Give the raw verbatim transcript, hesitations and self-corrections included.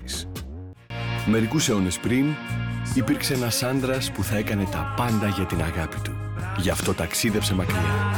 Μερικούς αιώνες πριν υπήρξε ένας άντρας που θα έκανε τα πάντα για την αγάπη του. Γι' αυτό ταξίδεψε μακριά.